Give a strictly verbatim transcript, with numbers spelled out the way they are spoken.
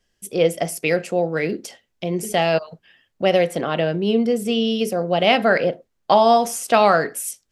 is a spiritual root. And so whether it's an autoimmune disease or whatever, it all starts